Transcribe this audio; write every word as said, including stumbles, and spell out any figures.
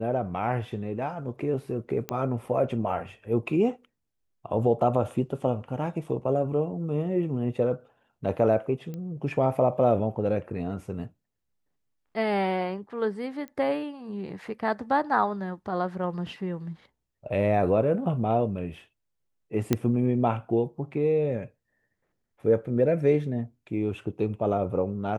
não era margem, né? Ele, ah, no que, eu sei o que, pá, não fode margem. Eu, o quê? Aí eu voltava a fita e falava, caraca, foi palavrão mesmo, né? A gente era... Naquela época a gente não costumava falar palavrão quando era criança, né? É, inclusive tem ficado banal, né, o palavrão nos filmes. É, agora é normal, mas esse filme me marcou porque foi a primeira vez, né, que eu escutei um palavrão na